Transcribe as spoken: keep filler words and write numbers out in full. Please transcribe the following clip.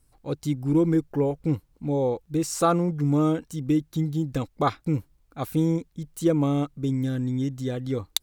ɔti guro me klɔ kun mɔ be sanu juma ti be kingi dan kpa kun afin itia ma be nya ni ye dia diɔ.